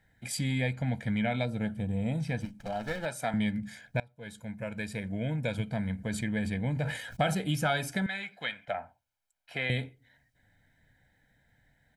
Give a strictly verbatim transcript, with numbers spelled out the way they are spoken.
Sí, hay como que mirar las referencias y todas esas también las puedes comprar de segunda, eso también pues sirve de segunda. Parce, y sabes que me di cuenta que